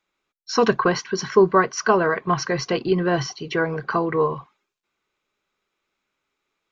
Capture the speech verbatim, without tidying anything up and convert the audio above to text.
Soderquist was a Fulbright Scholar at Moscow State University during the Cold War.